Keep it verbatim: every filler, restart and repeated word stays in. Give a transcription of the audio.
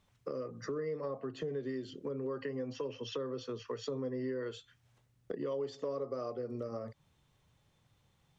uh, dream opportunities when working in social services for so many years that you always thought about. And uh,